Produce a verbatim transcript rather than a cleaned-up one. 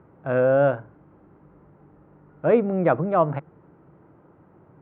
เออเฮ้ยมึงอย่าเพิ่งยอมแพ้